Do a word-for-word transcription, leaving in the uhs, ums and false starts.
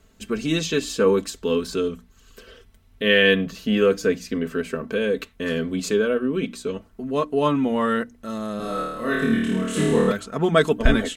but he is just so explosive. And he looks like he's going to be a first-round pick, and we say that every week. So One, one more. Uh, or two more. Two more. How about Michael Penix